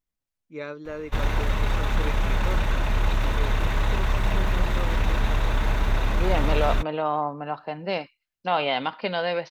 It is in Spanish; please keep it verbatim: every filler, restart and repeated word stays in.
y habla de cuando empezó a ser escritor. Eh, muy interesante el mundo de Bien, me lo, me lo, me lo agendé. No, y además que no debe